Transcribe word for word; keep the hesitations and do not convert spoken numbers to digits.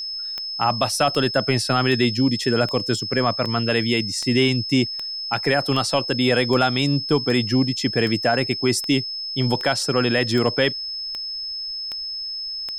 ha abbassato l'età pensionabile dei giudici della Corte Suprema per mandare via i dissidenti, ha creato una sorta di regolamento per i giudici per evitare che questi invocassero le leggi europee.